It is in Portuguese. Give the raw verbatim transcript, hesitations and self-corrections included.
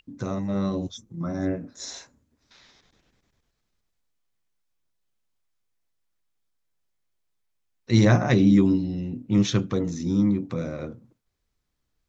Então, Matt. E há aí um, e um champanhezinho para